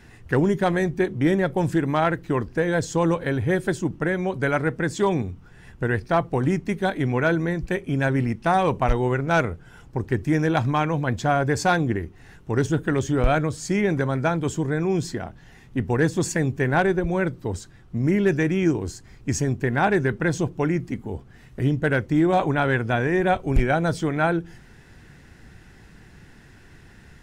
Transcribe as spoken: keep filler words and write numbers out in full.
que únicamente viene a confirmar que Ortega es solo el jefe supremo de la represión, pero está política y moralmente inhabilitado para gobernar, porque tiene las manos manchadas de sangre. Por eso es que los ciudadanos siguen demandando su renuncia, y por eso centenares de muertos, miles de heridos y centenares de presos políticos. Es imperativa una verdadera unidad nacional